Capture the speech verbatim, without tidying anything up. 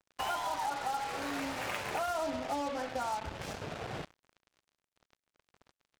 Oh, oh my God.